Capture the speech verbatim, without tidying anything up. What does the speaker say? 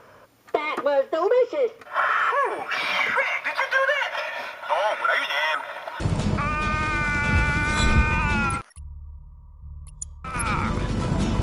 That was delicious. Oh, Shrek, did you do that? Oh, what are you doing?